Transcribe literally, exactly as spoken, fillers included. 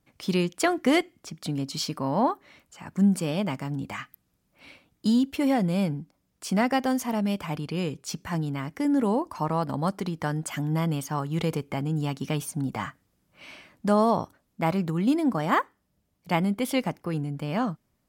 귀를 쫑긋 집중해 주시고 자, 문제 나갑니다. 이 표현은 지나가던 사람의 다리를 지팡이나 끈으로 걸어 넘어뜨리던 장난에서 유래됐다는 이야기가 있습니다. 너 나를 놀리는 거야? 라는 뜻을 갖고 있는데요.